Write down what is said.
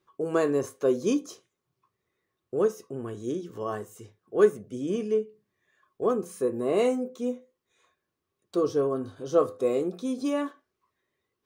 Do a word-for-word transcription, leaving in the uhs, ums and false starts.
у мене стоїть ось у моїй вазі. Ось білі, он синенькі, теж он жовтенькі є.